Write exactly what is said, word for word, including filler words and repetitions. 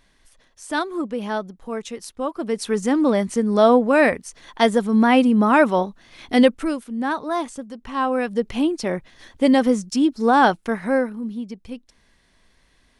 Some who beheld the portrait spoke of its resemblance in low words, as of a mighty marvel, and a proof not less of the power of the painter than of his deep love for her whom he depicted.